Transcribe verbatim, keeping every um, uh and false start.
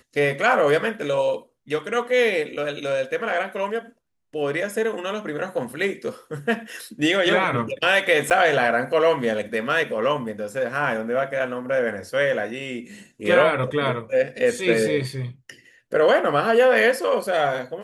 Que claro, obviamente, lo, yo creo que lo, del lo del tema de la Gran Colombia podría ser uno de los primeros conflictos. Digo yo, por el Claro, tema de que, ¿sabes? La Gran Colombia, el tema de Colombia. Entonces, ah, ¿dónde va a quedar el nombre de Venezuela allí? Y broma, claro, claro. entonces, Sí, sí, este, sí. pero bueno, más allá de eso, o sea,